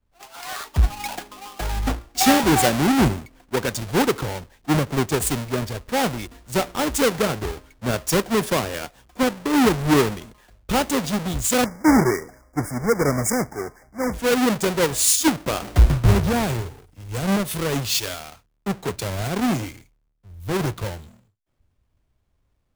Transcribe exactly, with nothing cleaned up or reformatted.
Chebe za nini? Wakati Vodacom inakuletea simu janja kali za Itel Gado na Tecnofire kwa bei ya jioni. Pata G B za bure, kufidia gharama zako na ufurahie mtandao super. Yajayo yanafurahisha. Uko tayari? Vodacom.